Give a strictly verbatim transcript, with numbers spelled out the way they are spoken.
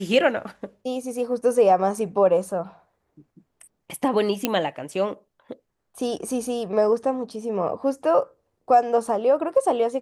¿Sí o no? Sí, sí, sí, justo se llama así por eso. Está buenísima la canción. Sí, sí, sí, me gusta muchísimo. Justo cuando salió, creo que salió hace